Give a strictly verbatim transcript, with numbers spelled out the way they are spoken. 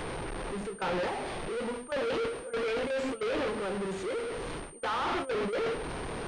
கொடுத்துருக்காங்க. இது புக் பண்ணி ஒரு டென் டேஸ்க்குள்ளேயே நமக்கு வந்துருச்சு. இந்த ஆஃபர் வந்து